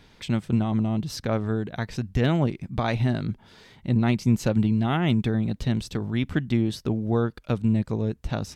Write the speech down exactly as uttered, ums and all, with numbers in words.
A phenomenon discovered accidentally by him in nineteen seventy-nine during attempts to reproduce the work of Nikola Tesla.